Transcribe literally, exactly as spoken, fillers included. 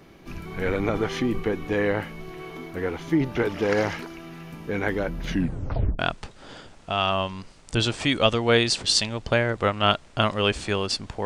I got another feed bed there. I got a feed bed there. And I got feed map. Um, there's a few other ways for single player, but I'm not. I don't really feel it's important.